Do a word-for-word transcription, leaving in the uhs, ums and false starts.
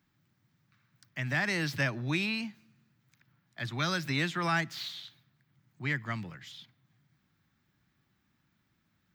And that is that we, as well as the Israelites, we are grumblers.